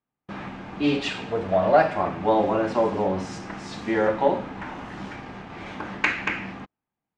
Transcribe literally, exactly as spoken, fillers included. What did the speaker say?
each with one electron. Well, when its orbital is spherical,